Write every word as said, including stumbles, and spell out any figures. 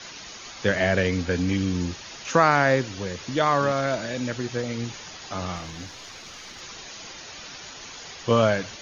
they're adding the new tribe with Yara and everything. Um, but